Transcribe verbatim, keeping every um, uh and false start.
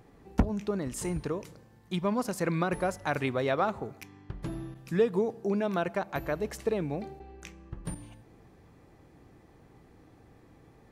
punto en el centro y vamos a hacer marcas arriba y abajo. Luego una marca a cada extremo